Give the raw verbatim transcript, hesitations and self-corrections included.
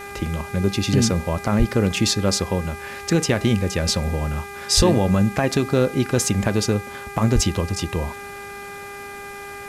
庭了，能够继续的生活。嗯、当一个人去世的时候呢，这个家庭应该怎样生活呢？所以我们带这个一个心态，就是帮得几多就几多。